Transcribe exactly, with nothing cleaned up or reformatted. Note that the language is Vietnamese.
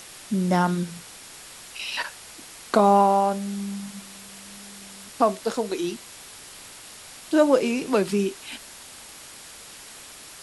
Năm. Con không, tôi không gợi ý. Tôi không gợi ý bởi vì